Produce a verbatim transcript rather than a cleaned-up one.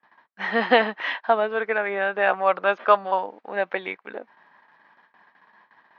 Jamás porque la vida de amor no es como una película.